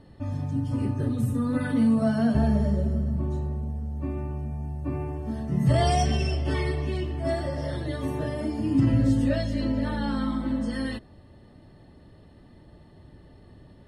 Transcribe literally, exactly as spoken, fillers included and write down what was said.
to keep them from running wild. They can keep that in your face, stretch it down.